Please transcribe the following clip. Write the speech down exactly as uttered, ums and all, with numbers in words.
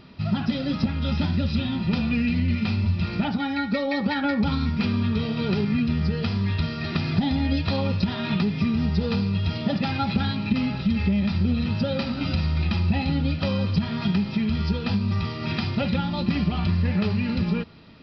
I tell you, time just like a symphony. That's why I go about a rock and roll music. Any old time you choose it, it's got a backbeat you can't lose it. Any old time you choose it, there's gotta be rock and roll music.